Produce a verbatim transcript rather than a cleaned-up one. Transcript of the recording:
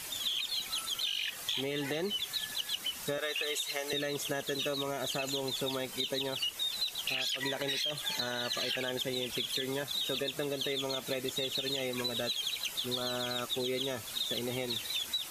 Male din. Pero ito is henny lines natin to mga asabong. So makikita nyo uh, paglaki nito. Uh, pakita namin sa inyo yung picture nya. So gantong ganito yung mga predecessor nya, yung mga dat, mga kuya nya sa inahin.